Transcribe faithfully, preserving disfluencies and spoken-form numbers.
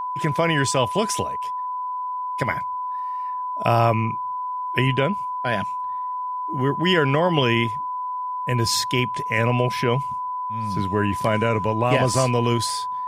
making fun of yourself looks like. Come on. Um, are you done? I am. We're, we are normally an escaped animal show. Mm. This is where you find out about llamas yes. on the loose.